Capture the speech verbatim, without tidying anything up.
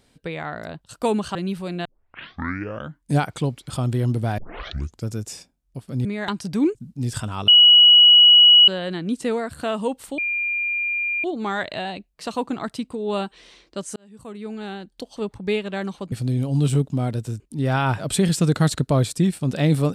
per jaar uh, gekomen gaat. In ieder geval in de twee jaar. Ja, klopt. Gewoon weer een bewijs dat het of niet meer aan te doen. Niet gaan halen. Uh, nou, niet heel erg uh, hoopvol. Maar uh, ik zag ook een artikel uh, dat uh, Hugo de Jonge toch wil proberen daar nog wat... Van een onderzoek, maar dat het... Ja, op zich is dat ook hartstikke positief. Want een van...